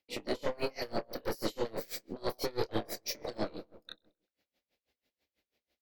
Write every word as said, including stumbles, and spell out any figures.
traditionally held the position of multi-entrepreneur.